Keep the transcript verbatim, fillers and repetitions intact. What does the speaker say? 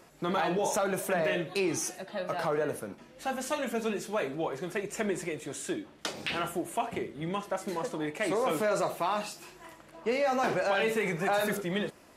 No matter and what. Solar flare then... is a code, a code elephant. So if a solar flare's on its way, what? It's going to take you ten minutes to get into your suit. And I thought, fuck it, you must. That must not be the case. Solar so... flares are fast. Yeah, yeah, I know, but... Um, but I need to take um, fifty minutes.